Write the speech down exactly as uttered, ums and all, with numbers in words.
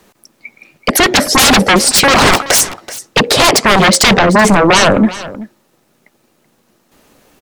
It's like the flight of those two hawks. It can't be understood by reason alone.